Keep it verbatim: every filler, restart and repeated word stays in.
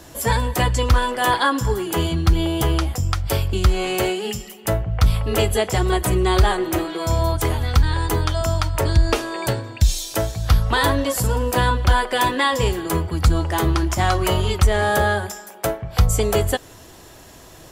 Sankati manga ambuyene yeah Ndidza tamatina lanoloka Mandisunga mpaka na lelo kuchoka muntawi ita Sinditsa